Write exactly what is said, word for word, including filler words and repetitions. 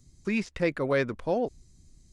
Please take away the pole.